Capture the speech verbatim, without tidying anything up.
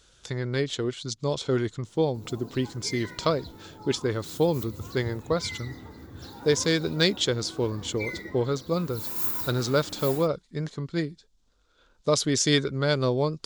thing in nature which does not wholly conform to the preconceived type which they have formed of the thing in question. They say that nature has fallen short, or has blundered, and has left her work incomplete. Thus we see that men are wont